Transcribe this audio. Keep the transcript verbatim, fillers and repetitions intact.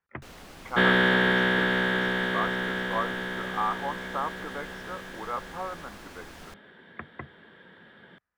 Beispielsweise für Ahornstarbgewächse oder Palmengewächse.